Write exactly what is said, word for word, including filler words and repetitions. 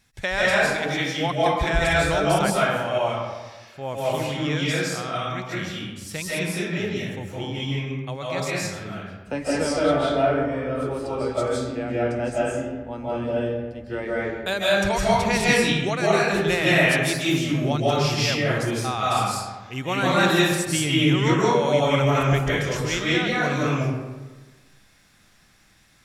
past, and she walked the past alongside for, for a few years. years. Uh, Brittany, thanks a million for being our guest tonight. Thanks so much for having me. I look forward to hosting you down in Tassie one day. It'd be great. Um, um, talk to Tassie, what are the plans if you want to share with us? Are you going to live stay in Europe, or are you going to move back to Australia?